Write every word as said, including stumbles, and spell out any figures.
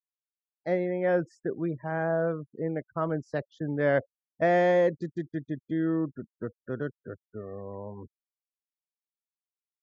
anything else that we have in the comment section there? Uh, do, do, do, do, do, do, do, do, do, do.